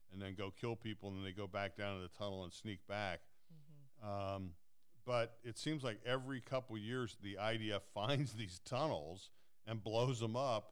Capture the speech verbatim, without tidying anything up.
and then go kill people, and then they go back down to the tunnel and sneak back. Mm-hmm. Um, but it seems like every couple years the I D F finds these tunnels and blows them up,